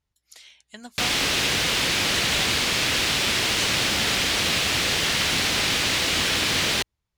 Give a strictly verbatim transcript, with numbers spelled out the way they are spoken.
In the following